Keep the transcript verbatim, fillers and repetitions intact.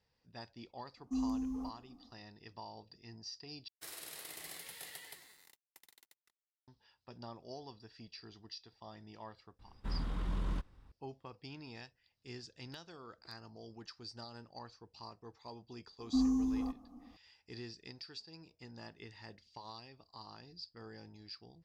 that the arthropod body plan evolved in stages, but not all of the features which define the arthropods. Opabenia is another animal which was not an arthropod, but probably closely related. It is interesting in that it had five eyes, very unusual.